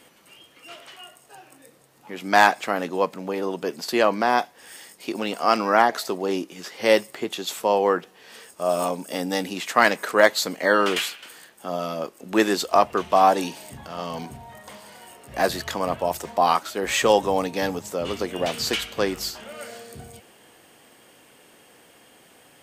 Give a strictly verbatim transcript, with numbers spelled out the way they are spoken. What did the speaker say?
Here's Matt trying to go up and wait a little bit. And see how Matt, he, when he unracks the weight, his head pitches forward, um, and then he's trying to correct some errors uh, with his upper body um, as he's coming up off the box. There's Scholl going again with, uh, looks like around six plates.